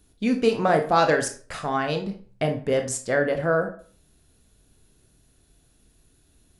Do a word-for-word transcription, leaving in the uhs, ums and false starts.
You think my father's kind?" And Bibbs stared at her.